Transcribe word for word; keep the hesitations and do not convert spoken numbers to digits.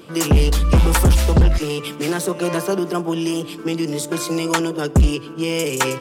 Delay, ik ben first op het key. Mina so que dat ze doet trampoline. Me doe nu speciaal, ik ga nu taki. Yeah,